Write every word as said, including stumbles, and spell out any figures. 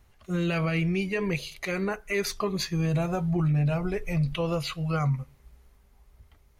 La vainilla mexicana es considerada vulnerable en toda su gama.